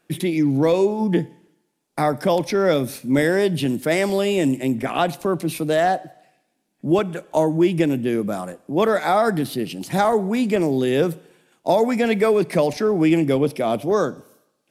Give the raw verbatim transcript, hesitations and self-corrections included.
to erode our culture of marriage and family and, and God's purpose for that, what are we going to do about it? What are our decisions? How are we going to live? Are we going to go with culture? Or are we going to go with God's word?